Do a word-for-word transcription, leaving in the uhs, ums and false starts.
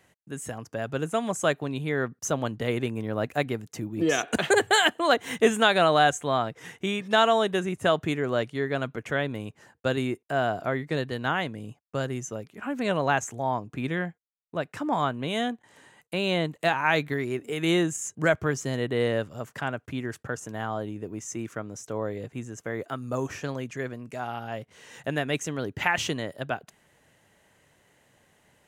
this sounds bad, but it's almost like when you hear someone dating and you're like, I give it two weeks. Yeah. Like, it's not going to last long. He not only does he tell Peter, like, you're going to betray me, but he, uh, or you're going to deny me, but he's like, you're not even going to last long, Peter. Like, come on, man. And I agree. It, it is representative of kind of Peter's personality that we see from the story. Of he's this very emotionally driven guy, and that makes him really passionate about